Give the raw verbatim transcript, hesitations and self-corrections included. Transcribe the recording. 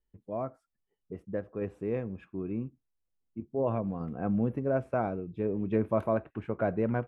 Fox, esse deve conhecer, um escurinho. E porra, mano, é muito engraçado. O Ja- o Jamie Foxx fala que puxou cadeia, mas